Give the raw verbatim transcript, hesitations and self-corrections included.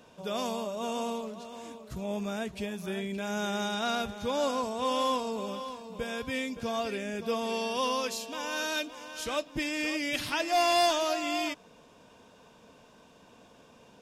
داشت کمک زینب کن ببین کار دشمن شد بی حیایی